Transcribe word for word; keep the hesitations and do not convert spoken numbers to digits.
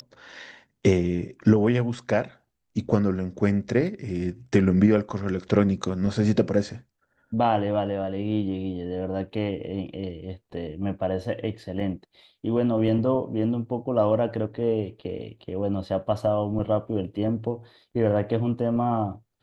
Eh, lo voy a buscar y cuando lo encuentre, eh, te lo envío al correo electrónico. No sé si te parece. Vale, vale, vale, Guille, Guille, de verdad que eh, eh, este, me parece excelente. Y bueno, viendo, viendo un poco la hora, creo que, que, que, bueno, se ha pasado muy rápido el tiempo y de verdad que es un tema